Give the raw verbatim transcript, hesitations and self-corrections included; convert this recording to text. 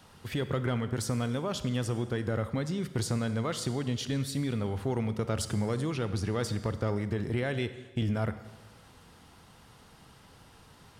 Уфия, программа «Персонально ваш». Меня зовут Айдар Ахмадиев. «Персонально ваш» сегодня член Всемирного форума татарской молодежи, обозреватель портала «Идель Реалии» Ильнар